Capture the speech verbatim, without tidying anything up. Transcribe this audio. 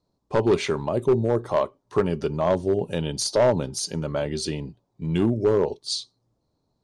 Publisher Michael Moorcock printed the novel in installments in the magazine "New Worlds".